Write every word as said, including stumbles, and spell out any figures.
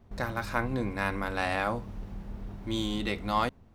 กาลครั้งหนึ่งนานมาแล้วมีเด็กน้อย